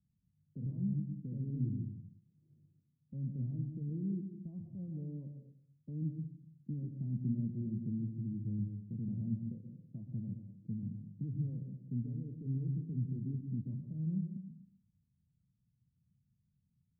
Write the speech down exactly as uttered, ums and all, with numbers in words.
Randbedingungen. Und der Hans will Sachen, die uns die Zentimeter und dann müssen wir so den Hans Sachen weg. Genau. Vielleicht noch zum Sagen, dass wir nachher dann die Sachen auch noch.